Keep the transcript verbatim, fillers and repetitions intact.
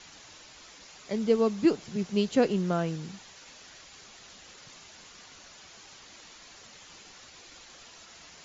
and they were built with nature in mind.